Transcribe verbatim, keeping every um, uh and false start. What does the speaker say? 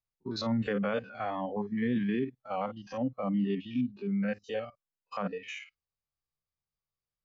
Hoshangabad a un revenu élevé par habitant parmi les villes de Madhya Pradesh.